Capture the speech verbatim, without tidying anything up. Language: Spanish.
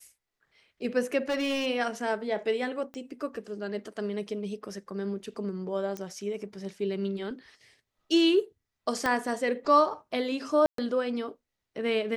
Y pues, ¿qué pedí? O sea, ya pedí algo típico que pues la neta también aquí en México se come mucho como en bodas o así, de que pues el filet miñón. Y, o sea, se acercó el hijo del dueño de,